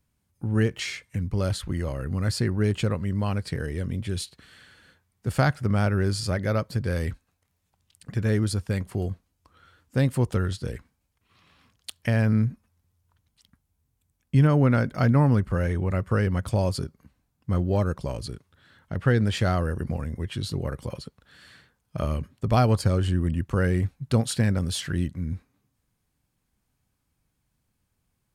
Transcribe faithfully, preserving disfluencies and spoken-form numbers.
rich and blessed we are. And when I say rich, I don't mean monetary. I mean, just the fact of the matter is, is I got up today. Today was a thankful, thankful Thursday. And, you know, when I, I normally pray, when I pray in my closet, my water closet, I pray in the shower every morning, which is the water closet. Uh, the Bible tells you when you pray, don't stand on the street and